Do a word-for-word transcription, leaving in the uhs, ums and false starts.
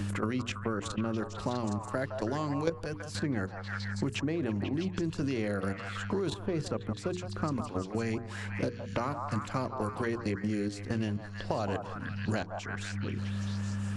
After each burst, another clown cracked a long whip at the singer, which made him leap into the air and screw his face up in such a comical way that Dot and Tot were greatly amused and then applauded rapturously.